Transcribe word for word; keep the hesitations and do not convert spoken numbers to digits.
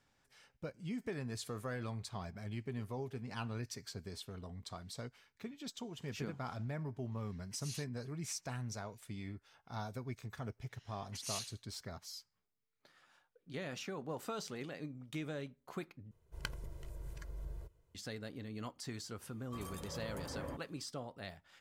But you've been in this for a very long time and you've been involved in the analytics of this for a long time. So can you just talk to me a sure. bit about a memorable moment, something that really stands out for you uh, that we can kind of pick apart and start to discuss? Yeah, sure. Well, firstly, let me give a quick... You say that, you know, you're not too sort of familiar with this area. So let me start there.